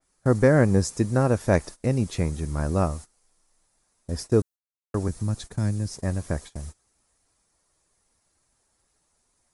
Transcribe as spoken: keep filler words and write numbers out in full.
Her barrenness did not affect any change in my love. I still treated her with much kindness and affection.